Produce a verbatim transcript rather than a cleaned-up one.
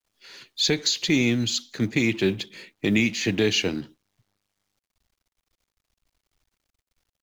Six teams competed in each edition.